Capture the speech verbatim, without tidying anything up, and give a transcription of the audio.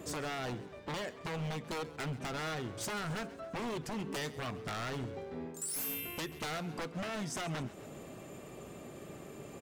สรายและต้องไม่เกิดอันตรายสาหัสหรือถึงแก่ความตายติดตามกฎหมายสามัญ